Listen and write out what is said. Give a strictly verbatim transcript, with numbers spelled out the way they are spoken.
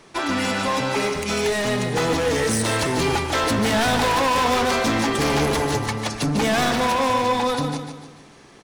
Mi amor, tú, mi amor.